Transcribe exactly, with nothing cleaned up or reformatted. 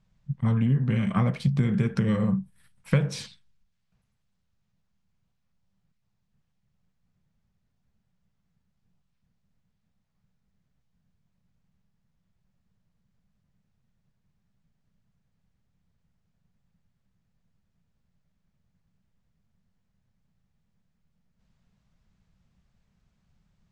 a lieu, ben, à la petite d'être euh, faite.